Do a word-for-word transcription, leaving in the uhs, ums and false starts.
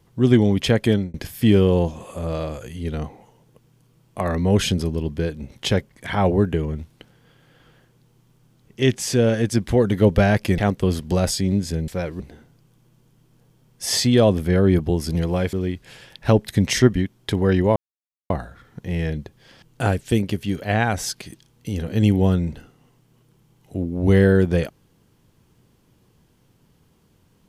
really when we check in to feel, uh, you know, our emotions a little bit and check how we're doing, it's uh, it's important to go back and count those blessings and that see all the variables in your life really helped contribute to where you are. And I think if you ask, you know, anyone where they